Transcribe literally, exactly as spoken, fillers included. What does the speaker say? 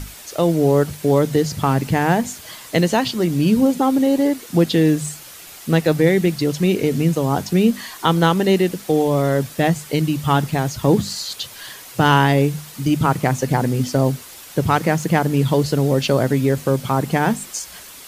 award for this podcast, and it's actually me who is nominated, which is like a very big deal to me. It means a lot to me. I'm nominated for Best Indie Podcast Host by the Podcast Academy. So the Podcast Academy hosts an award show every year for podcasts.